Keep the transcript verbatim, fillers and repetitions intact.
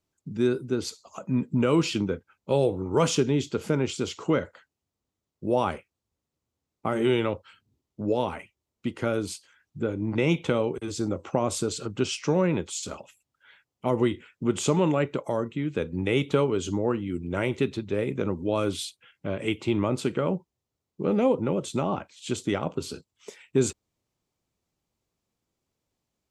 the, this notion that, oh, Russia needs to finish this quick. Why? I, you know, why? Because the NATO is in the process of destroying itself. Are we? Would someone like to argue that NATO is more united today than it was uh, eighteen months ago? Well, no, no, it's not. It's just the opposite. Is